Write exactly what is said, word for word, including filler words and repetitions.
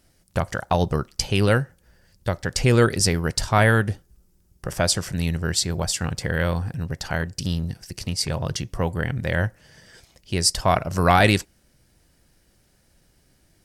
Doctor Albert Taylor. Doctor Taylor is a retired professor from the University of Western Ontario and a retired dean of the kinesiology program there. He has taught a variety of